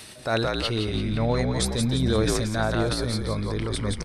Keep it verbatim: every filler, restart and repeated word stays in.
tal que no hemos tenido escenarios en donde los